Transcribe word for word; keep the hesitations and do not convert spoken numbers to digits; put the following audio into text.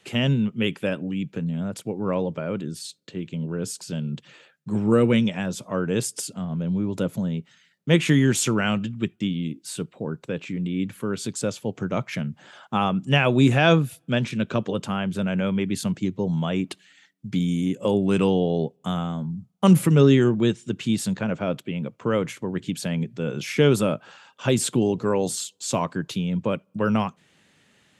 can make that leap. And you know, that's what we're all about, is taking risks and growing as artists. Um, and we will definitely make sure you're surrounded with the support that you need for a successful production. Um, now, we have mentioned a couple of times, and I know maybe some people might be a little um, unfamiliar with the piece and kind of how it's being approached, where we keep saying the show's a high school girls soccer team, but we're not